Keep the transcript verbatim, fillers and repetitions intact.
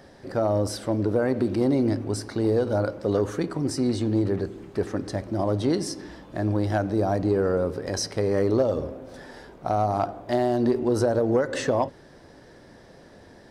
Because from the very beginning it was clear that at the low frequencies you needed different technologies, and we had the idea of S K A low. Uh, and it was at a workshop